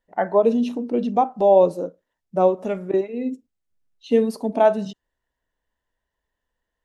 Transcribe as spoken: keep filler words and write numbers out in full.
Agora a gente comprou de babosa. Da outra vez, tínhamos comprado de